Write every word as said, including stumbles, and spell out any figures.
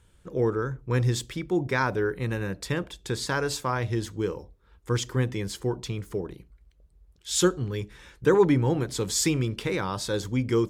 order when his people gather in an attempt to satisfy his will. First Corinthians fourteen forty. Certainly, there will be moments of seeming chaos as we go